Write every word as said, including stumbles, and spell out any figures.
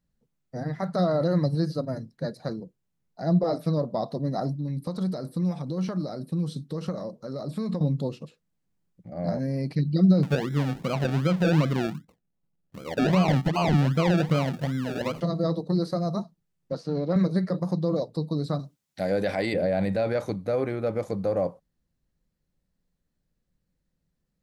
يعني حتى ريال مدريد زمان كانت حلوة، أيام بقى ألفين وأربعتاشر، من من فترة ألفين وحداشر ل ألفين وستاشر أو ل ألفين وتمنتاشر. اه. يعني كانت جامدة الفرقتين الصراحة، بالذات ريال مدريد. طبعا طبعا من الدوري اللي كان كان برشلونة بياخده كل سنة ده، بس ريال مدريد كان بياخد دوري أبطال كل سنة. ايوه دي حقيقة، يعني ده بياخد دوري وده بياخد دوري ابطال.